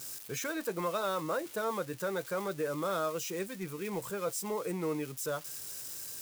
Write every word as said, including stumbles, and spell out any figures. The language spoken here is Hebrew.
ושואלת הגמרא, מה הייתה מדתנא קמא דאמר שעבד עברי מוכר עצמו אינו נרצח?